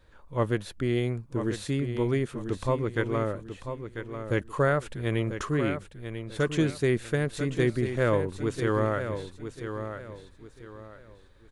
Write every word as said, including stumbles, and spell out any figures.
of its being the received belief of the public at large, that craft and intrigue, such as they fancied they beheld with their eyes,